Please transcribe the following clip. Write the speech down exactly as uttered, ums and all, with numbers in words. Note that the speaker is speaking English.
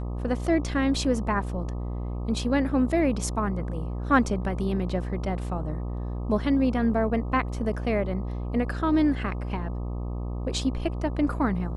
For the third time she was baffled, and she went home very despondently, haunted by the image of her dead father, while Henry Dunbar went back to the Clarendon in a common hack cab, which he picked up in Cornhill.